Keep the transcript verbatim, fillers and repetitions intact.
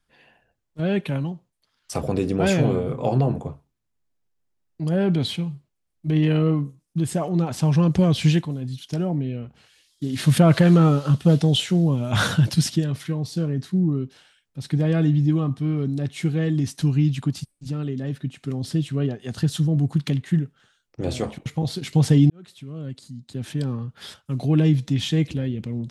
Ouais, carrément. Ça prend des Ouais, dimensions euh, euh, hors normes, quoi. ouais, bien sûr. Mais, euh, mais ça, on a, ça rejoint un peu un sujet qu'on a dit tout à l'heure, mais euh, il faut faire quand même un, un peu attention à, à tout ce qui est influenceur et tout, euh, parce que derrière les vidéos un peu naturelles, les stories du quotidien, les lives que tu peux lancer, tu vois, il y, a il y a très souvent beaucoup de calculs. Bien Euh, tu sûr. vois, je pense, je pense à Inox, tu vois, qui, qui a fait un, un gros live d'échecs là, il y a pas longtemps.